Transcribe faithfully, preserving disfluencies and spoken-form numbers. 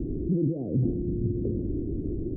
Good drive.